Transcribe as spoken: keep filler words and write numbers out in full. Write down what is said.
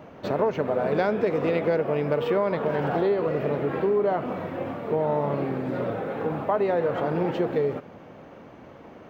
Desarrollo para adelante que tiene que ver con inversiones, con empleo, con infraestructura, con, con varios de los anuncios que